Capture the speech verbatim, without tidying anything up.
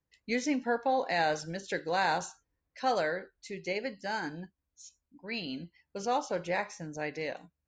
Using purple as "Mister Glass" color to David Dunn's green was also Jackson's idea.